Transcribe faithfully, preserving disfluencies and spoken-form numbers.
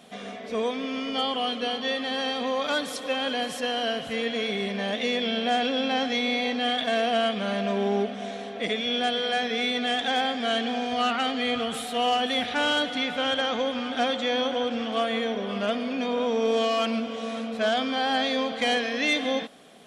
ثم رددناه أسفل سافلين إلا الذين آمنوا إلا الذين آمنوا وعملوا الصالحات فلهم أجر غير ممنون. فما يكذبك